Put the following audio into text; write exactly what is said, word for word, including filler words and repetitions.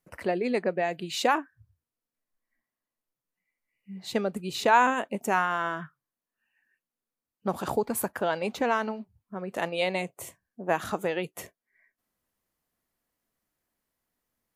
כללי לגבי הגישה שמדגישה את הנוכחות הסקרנית שלנו, המתעניינת והחברית.